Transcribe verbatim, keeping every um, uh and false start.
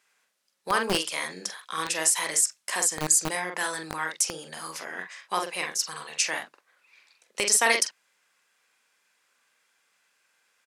One weekend, Andres had his cousins Maribel and Martine over while the parents went on a trip. They decided to